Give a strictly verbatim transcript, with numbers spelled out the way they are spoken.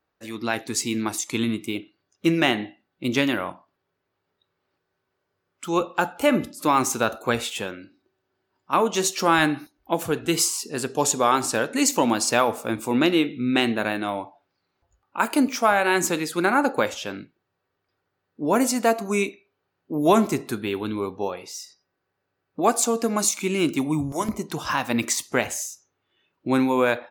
you would like to see in masculinity in men in general? To attempt to answer that question, I would just try and offer this as a possible answer, at least for myself and for many men that I know. I can try and answer this with another question. What is it that we wanted to be when we were boys? What sort of masculinity we wanted to have and express when we were